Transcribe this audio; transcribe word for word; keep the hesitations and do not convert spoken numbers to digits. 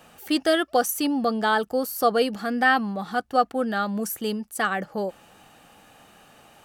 फितर पश्चिम बङ्गालको सबैभन्दा महत्त्वपूर्ण मुस्लिम चाड हो।